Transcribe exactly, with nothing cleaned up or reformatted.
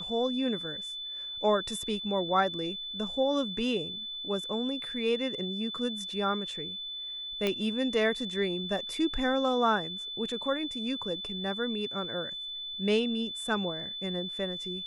The whole universe, or to speak more widely, the whole of being, was only created in Euclid's geometry. They even dare to dream that two parallel lines, which according to Euclid can never meet on Earth, may meet somewhere in infinity.